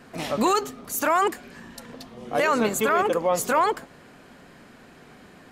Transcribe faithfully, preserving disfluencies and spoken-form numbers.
Okay. Good, strong. Tell me, strong, strong.